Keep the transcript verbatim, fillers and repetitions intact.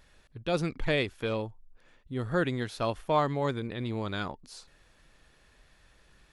It doesn't pay, Phil. You're hurting yourself far more than anyone else.